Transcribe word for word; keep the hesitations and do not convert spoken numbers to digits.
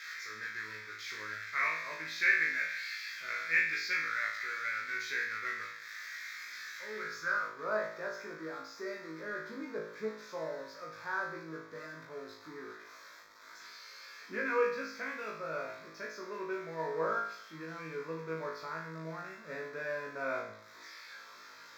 so maybe a little bit shorter. I'll, I'll be shaving it uh, in December after uh, No Shave November. Oh, is that right? That's going to be outstanding. Eric, give me the pitfalls of having the Bandholes beard. You know, it just kind of, uh, it takes a little bit more work. You know, you have a little bit more time in the morning. And then... Uh,